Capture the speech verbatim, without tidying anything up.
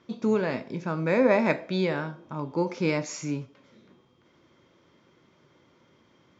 me too leh if I'm very very happy ah I'll go K_F_C